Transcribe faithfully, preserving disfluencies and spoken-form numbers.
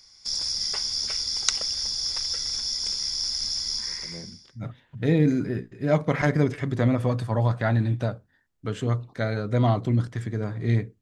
تمام. ايه ال- ايه اكتر حاجه كده بتحب تعملها في وقت فراغك؟ يعني ان انت بشوفك دايما على طول مختفي كده، ايه؟